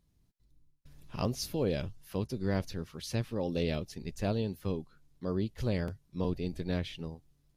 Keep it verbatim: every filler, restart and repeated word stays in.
Hans Foya photographed her for several layouts in Italian Vogue, Marie Claire, Mode International.